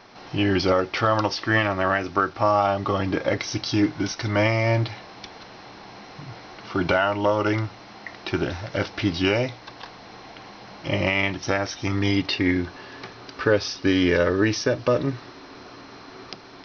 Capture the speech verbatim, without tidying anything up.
Here's our terminal screen on the Raspberry Pi. I'm going to execute this command for downloading to the F P G A, and it's asking me to press the uh, reset button.